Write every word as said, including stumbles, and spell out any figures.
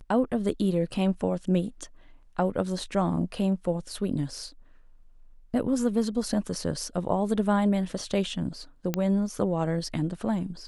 Out of the eater came forth meat, out of the strong came forth sweetness. It was the visible synthesis of all the divine manifestations, the winds, the waters, and the flames.